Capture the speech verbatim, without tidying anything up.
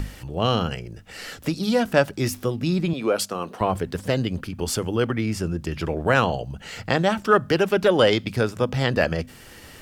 line. The E F F is the leading U S nonprofit defending people's civil liberties in the digital realm, and after a bit of a delay because of the pandemic,